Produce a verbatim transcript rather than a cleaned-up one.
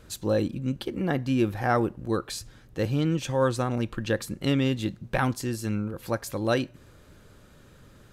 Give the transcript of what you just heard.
display, you can get an idea of how it works. The hinge horizontally projects an image, it bounces and reflects the light.